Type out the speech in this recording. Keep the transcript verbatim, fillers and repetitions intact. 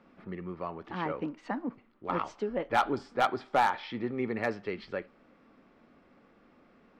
for me to move on with the show? I think so. Wow. Let's do it. That was that was fast. She didn't even hesitate. She's like,